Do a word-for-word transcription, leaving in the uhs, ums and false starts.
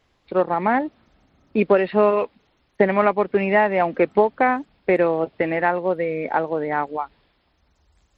nuestro ramal, y por eso tenemos la oportunidad de, aunque poca, pero tener algo de algo de agua.